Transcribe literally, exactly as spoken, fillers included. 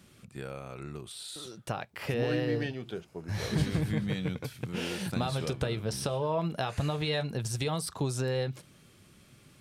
Dialus. Tak. W moim imieniu też powiedziałem. W imieniu Mamy tutaj wesoło. A panowie, w związku z